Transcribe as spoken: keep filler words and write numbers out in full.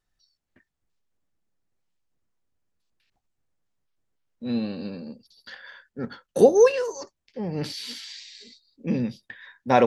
うん、うん。こういう、うん、うん、なる